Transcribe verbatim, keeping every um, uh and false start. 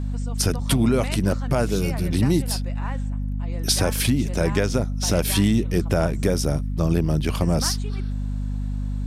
cette douleur qui n'a pas de, de limite. Sa fille est à Gaza. Sa fille est à Gaza, dans les mains du Hamas.